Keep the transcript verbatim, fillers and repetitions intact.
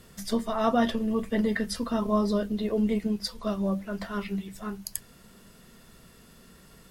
Das zur Verarbeitung notwendige Zuckerrohr sollten die umliegenden Zuckerrohrplantagen liefern.